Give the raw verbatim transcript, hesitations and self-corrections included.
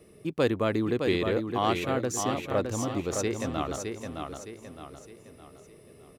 ഈ പരിപാടിയുടെ പേര് ആഷാഢസ്യ പ്രഥമ ദിവസേ എന്നാണ്.